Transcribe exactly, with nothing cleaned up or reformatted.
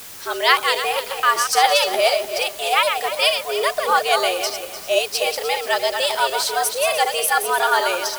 हमरा ई देख आश्चर्य भेल जे एआई कतेक उन्नत भ गेल अछि। एहि क्षेत्र में प्रगति अविश्वसनीय गति सँ भ रहल अछि।